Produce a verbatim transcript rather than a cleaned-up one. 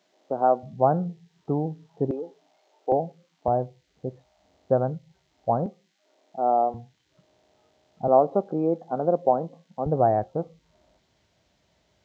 So I have one, two, three, four, five, six, seven points. Um, I'll also create another point on the y-axis.